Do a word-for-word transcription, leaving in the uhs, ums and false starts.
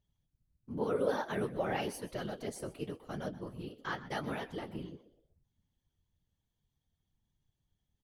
বৰুৱা আৰু বৰাই চোতালতে চকী দুখনত বহি আড্ডা মৰাত লাগিল।